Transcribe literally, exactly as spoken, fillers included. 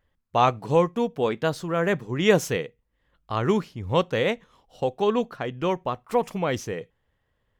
পাকঘৰটো পঁইতাচোৰাৰে ভৰি আছে আৰু সিহঁতে সকলো খাদ্যৰ পাত্ৰত সোমাইছে।